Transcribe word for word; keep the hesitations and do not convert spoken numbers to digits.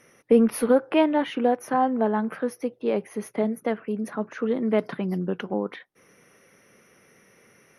Wegen zurückgehender Schülerzahlen war langfristig die Existenz der Friedenshauptschule in Wettringen bedroht.